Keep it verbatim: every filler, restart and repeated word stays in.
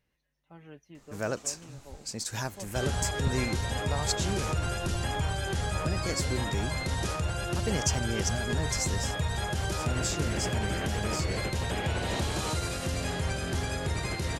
Developed. Seems to have developed in the last year. When it gets windy, I've been here ten years and I haven't noticed this, so I'm assuming it's only happening this year.